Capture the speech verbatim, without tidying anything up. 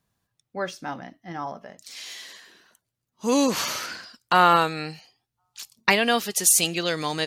Worst moment in all of it? Ooh, um, I don't know if it's a singular moment